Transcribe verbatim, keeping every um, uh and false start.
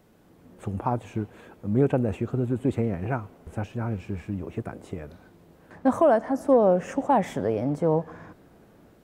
恐怕就是没有站在学科的最最前沿上，他实际上是是有些胆怯的。那后来他做书画史的研究，